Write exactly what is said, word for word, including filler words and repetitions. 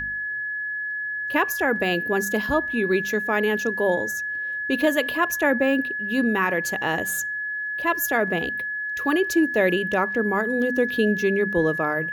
Capstar Bank wants to help you reach your financial goals because at Capstar Bank, you matter to us. Capstar Bank, twenty-two thirty Doctor Martin Luther King Junior Boulevard,